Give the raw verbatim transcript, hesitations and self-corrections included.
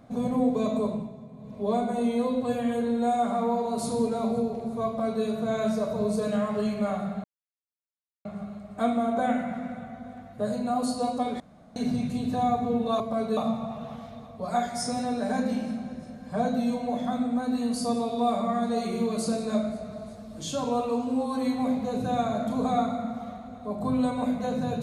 ذنوبكم ومن يطع الله ورسوله فقد فاز فوزا عظيما. أما بعد فإن أصدق الحديث كتاب الله قد وأحسن الهدي هدي محمد صلى الله عليه وسلم شر الأمور محدثاتها وكل محدثة